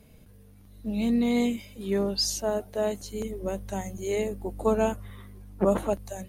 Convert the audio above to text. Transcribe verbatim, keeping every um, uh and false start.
mwene yosadaki batangiye gukora bafatanije